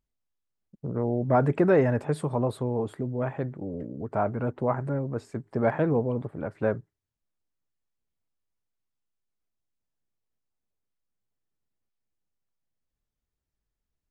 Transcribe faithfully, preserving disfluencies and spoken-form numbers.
وبعد كده يعني تحسه خلاص هو اسلوب واحد و- وتعبيرات واحدة، بس بتبقى حلوة برضه في الافلام.